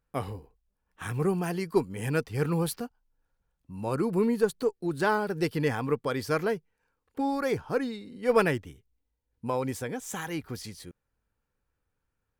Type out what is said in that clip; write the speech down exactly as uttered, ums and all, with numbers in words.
अहो! हाम्रो मालीको मेहनत हेर्नुहोस् त! मरुभूमि जस्तो उजाड देखिने हाम्रो परिसरलाई पुरै हरियो बनाइदिए। म उनीसँग साह्रै खुसी छु।